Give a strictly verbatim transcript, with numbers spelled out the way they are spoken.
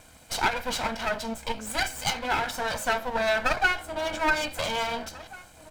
artificial intelligence exists, and there are some self-aware robots and androids, and